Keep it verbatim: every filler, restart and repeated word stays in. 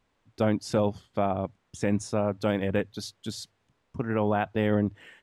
don't self uh, censor, don't edit. Just just put it all out there and